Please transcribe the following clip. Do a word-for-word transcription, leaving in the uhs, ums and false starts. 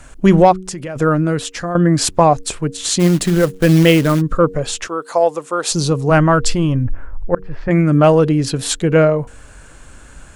We walked together in those charming spots which seemed to have been made on purpose to recall the verses of Lamartine or to sing the melodies of Scudo.